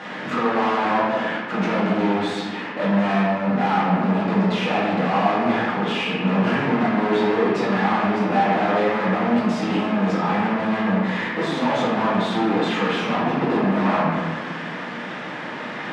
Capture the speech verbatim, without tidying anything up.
for a while for drug use, and then um, we did the Shaggy Dog, which nobody remembers it to now. He's a bad guy later, but we can see him as Iron Man. And this is also Martin Studios' first film. People didn't know.